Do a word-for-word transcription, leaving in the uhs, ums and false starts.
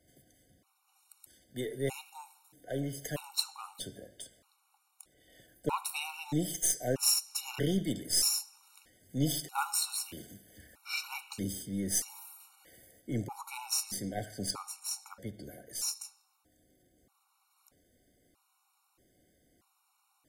Wir, wir haben eigentlich keinen Zugang zu Gott. Gott wäre nichts als terribilis, nicht anzusehen, schrecklich, wie es im Buch Genesis im achtundzwanzigsten Kapitel heißt.